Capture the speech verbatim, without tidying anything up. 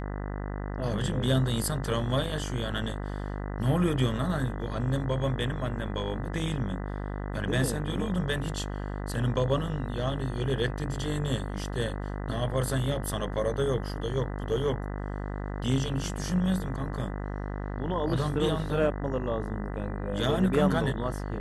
Aynen Abicim bir öyle. anda insan travmayı yaşıyor yani hani ne oluyor diyorsun lan hani bu annem babam benim annem babam mı değil mi? Yani Değil ben mi? sende öyle oldum ben hiç senin babanın yani öyle reddedeceğini işte ne yaparsan yap sana para da yok şu da yok bu da yok diyeceğini hiç düşünmezdim kanka. Bunu Adam bir alıştıra alıştıra anda yapmaları lazımdı kanka ya. yani Böyle bir kanka anda hani olmaz ki.